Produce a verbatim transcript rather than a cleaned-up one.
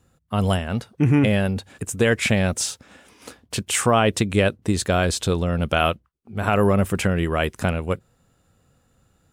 on land, mm-hmm. and it's their chance to try to get these guys to learn about how to run a fraternity right, kind of what